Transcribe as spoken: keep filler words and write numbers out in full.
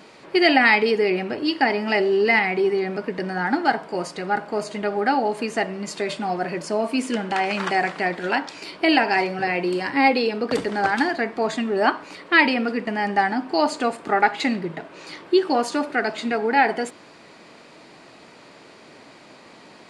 ഇതെല്ലാം ആഡ് ചെയ്ത് കഴിയുമ്പോൾ ഈ കാര്യങ്ങളെല്ലാം ആഡ് ചെയ്ത് കഴിയുമ്പോൾ കിട്ടുന്നതാണ് വർക്ക് കോസ്റ്റ്. വർക്ക് കോസ്റ്റിൻ്റെ കൂടെ office administration over heads, ഓഫീസിലുണ്ടായ indirect ആയിട്ടുള്ള എല്ലാ കാര്യങ്ങളും ആഡ് ചെയ്യുക. ആഡ് ചെയ്യുമ്പോൾ കിട്ടുന്നതാണ് റെഡ് പോർഷൻ വിടുക. ആഡ് ചെയ്യുമ്പോൾ കിട്ടുന്നത് എന്താണ്? കോസ്റ്റ് ഓഫ് പ്രൊഡക്ഷൻ കിട്ടും. ഈ കോസ്റ്റ് ഓഫ് പ്രൊഡക്ഷൻ്റെ കൂടെ അടുത്ത